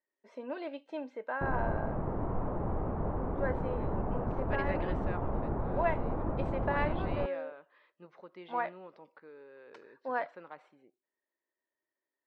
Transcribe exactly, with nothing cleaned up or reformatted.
C'est nous les victimes, c'est pas... Tu vois, c'est... C'est pas, pas les agresseurs, en fait. Ouais, c'est... et c'est pas à nous de... Euh, nous protéger, ouais. nous, en tant que, que ouais. personnes racisées.